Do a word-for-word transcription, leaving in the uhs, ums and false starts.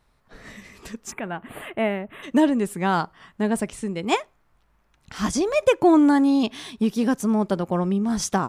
どっちかな、えー、なるんですが、長崎住んでね、初めてこんなに雪が積もったところ見ました。